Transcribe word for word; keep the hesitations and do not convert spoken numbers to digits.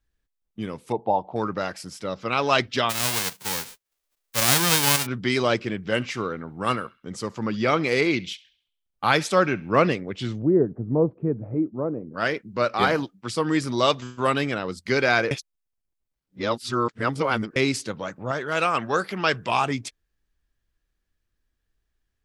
you know, football quarterbacks and stuff. And I like John Elway, of course, but I really wanted to be like an adventurer and a runner. And so from a young age, I started running, which is weird because most kids hate running, right? But yeah. I, for some reason, loved running and I was good at it. Yeltser, I'm so I'm the taste of like, right, right on. Where can my body t-